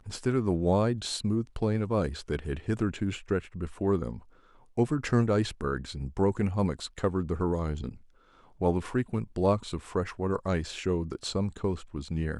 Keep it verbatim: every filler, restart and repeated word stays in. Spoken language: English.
Instead of the wide, smooth plain of ice that had hitherto stretched before them, overturned icebergs and broken hummocks covered the horizon, while the frequent blocks of freshwater ice showed that some coast was near.